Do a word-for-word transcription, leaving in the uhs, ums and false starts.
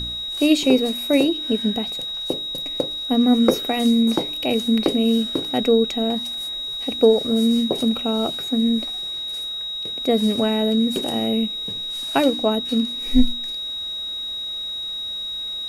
These shoes were free, even better. My mum's friend gave them to me. Her daughter had bought them from Clarks and doesn't wear them, so I required them.